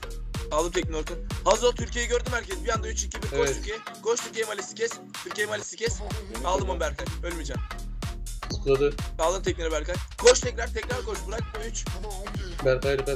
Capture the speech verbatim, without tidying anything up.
Aldım tekno Orkun. Hazol Türkiye'yi gördüm herkes. Bir anda üç iki bir koş evet. Türkiye. Koş Türkiye Malis'i kes. Türkiye Malis'i kes. Aldım onu Berkay. Ölmeyeceğim. Zıpladı. Aldım tekneni Berkay. Koş tekrar tekrar koş. Bırak üç. Berkay